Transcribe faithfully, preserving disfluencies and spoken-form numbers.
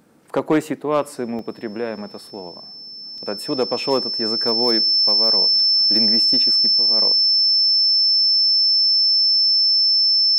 В какой ситуации мы употребляем это слово? Вот отсюда пошел этот языковой поворот, лингвистический поворот.